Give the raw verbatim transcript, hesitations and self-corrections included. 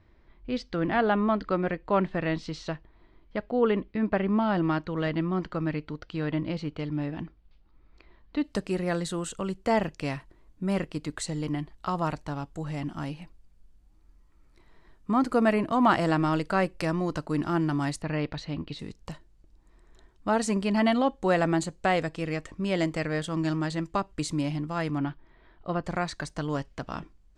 Istuin L M Montgomery-konferenssissa ja kuulin ympäri maailmaa tulleiden Montgomery-tutkijoiden esitelmöivän. Tyttökirjallisuus oli tärkeä, merkityksellinen, avartava puheenaihe. Montgomeryn oma elämä oli kaikkea muuta kuin annamaista reipashenkisyyttä. Varsinkin hänen loppuelämänsä päiväkirjat mielenterveysongelmaisen pappismiehen vaimona ovat raskasta luettavaa.